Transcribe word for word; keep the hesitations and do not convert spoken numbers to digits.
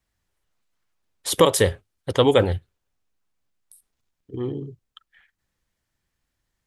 Sports ya? Atau bukan ya? Hmm.